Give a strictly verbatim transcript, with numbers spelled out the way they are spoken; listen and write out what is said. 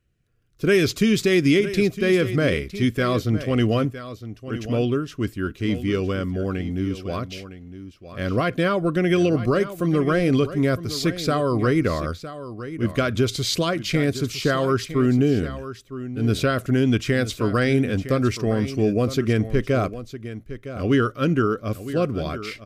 Today is Tuesday, the eighteenth day of May, two thousand twenty-one. Rich Molders with your K V O M Morning News Watch. And right now, we're going to get a little break from the rain looking at the six-hour radar. We've got just a slight chance of showers through noon. And this afternoon, the chance for rain and thunderstorms will once again pick up. Now, we are under a flood watch